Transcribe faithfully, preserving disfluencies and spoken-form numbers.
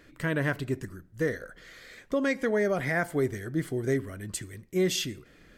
Kind of have to get the group there. They'll make their way about halfway there before they run into an issue.